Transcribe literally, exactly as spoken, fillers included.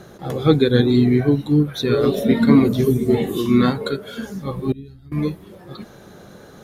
Abahagarariye ibihugu bya Afurika mu gihugu runaka bahurira hamwe